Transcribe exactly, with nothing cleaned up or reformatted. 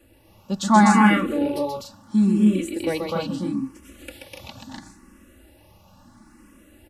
The triumphant Lord, he is the great King.